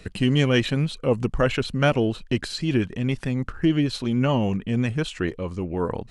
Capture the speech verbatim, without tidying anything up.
Accumulations of the precious metals exceeded anything previously known in the history of the world.